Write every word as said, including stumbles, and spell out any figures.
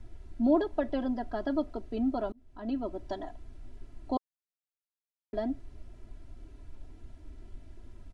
மூடப்பட்டிருந்த கதவுக்கு பின்புறம் அணிவகுத்தனர்.